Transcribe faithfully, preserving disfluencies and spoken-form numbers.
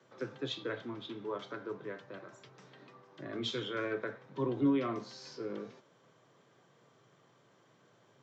Wtedy też i Brać Moński nie był aż tak dobry jak teraz. Myślę, że tak porównując